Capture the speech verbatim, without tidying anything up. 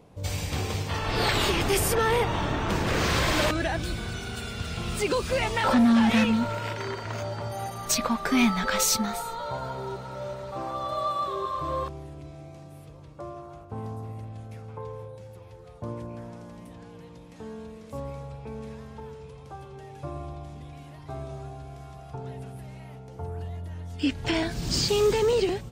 消えてしまえ。この恨み地獄へ流す。この恨み地獄へ流します。いっぺん死んでみる？